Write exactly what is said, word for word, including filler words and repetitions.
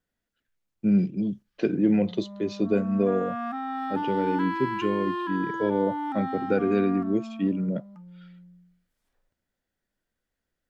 Mm, te- io molto spesso tendo a giocare ai videogiochi o a guardare serie T V e film.